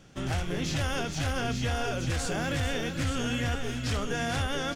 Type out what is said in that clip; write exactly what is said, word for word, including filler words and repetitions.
همه شب شب گرد سر کویت شده